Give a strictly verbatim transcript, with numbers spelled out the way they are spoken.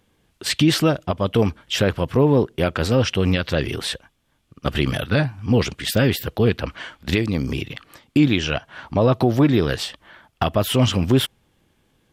скисло, а потом человек попробовал, и оказалось, что он не отравился. Например, да? Можем представить такое там в древнем мире. Или же молоко вылилось, а под солнцем высохло,